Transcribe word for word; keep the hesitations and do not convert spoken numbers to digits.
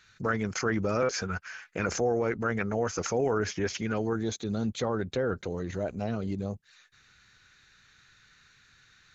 bringing three bucks and a, and a four weight bringing north of four. It's just, you know, we're just in uncharted territories right now, you know.